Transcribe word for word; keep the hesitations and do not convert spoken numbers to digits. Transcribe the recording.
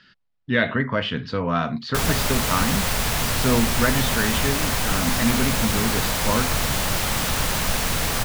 Yeah, great question. So um, certainly still time. So registration, um, anybody can go to Spark